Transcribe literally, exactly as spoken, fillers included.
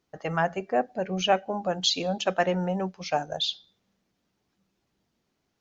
matemàtica per usar convencions aparentment oposades.